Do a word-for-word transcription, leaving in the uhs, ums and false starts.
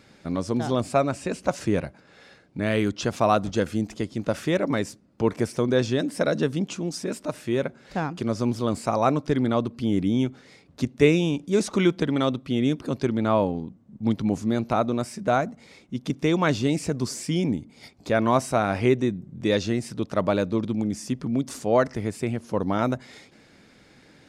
Nós vamos tá. lançar na sexta-feira. Né? Eu tinha falado dia vinte, que é quinta-feira, mas por questão de agenda, será dia vinte e um, sexta-feira, tá. que nós vamos lançar lá no Terminal do Pinheirinho, que tem... E eu escolhi o Terminal do Pinheirinho porque é um terminal muito movimentado na cidade e que tem uma agência do Cine, que é a nossa rede de agência do trabalhador do município, muito forte, recém-reformada.